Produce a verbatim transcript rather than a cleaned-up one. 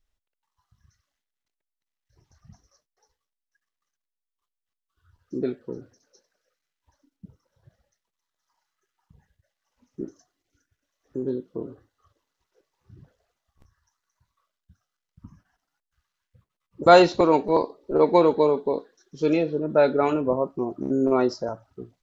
बिल्कुल। बिल्कुल। भाई इसको रोको, रोको रोको रोको। सुनिए सुनिए, बैकग्राउंड में बहुत नॉइस है आपकी।